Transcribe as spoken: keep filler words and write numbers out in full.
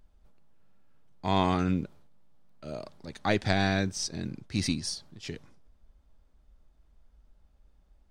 on uh, like iPads and P Cs and shit.